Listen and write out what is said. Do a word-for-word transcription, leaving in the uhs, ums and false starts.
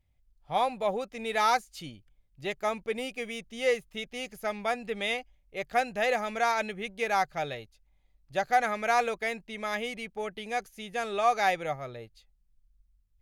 हम बहुत निराश छी जे कंपनीक वित्तीय स्थितिक सम्बन्धमे एखन धरि हमरा अनभिज्ञ राखल अछि, जखन हमरा लोकनि तिमाही रिपोर्टिंगक सीजन लग आबि रहल अछि।